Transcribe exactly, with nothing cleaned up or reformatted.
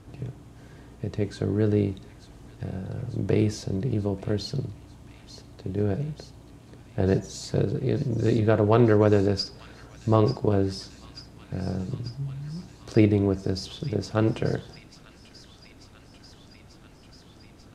It takes a really uh, base and evil person to do it. And it says you, you got to wonder whether this monk was um, pleading with this this hunter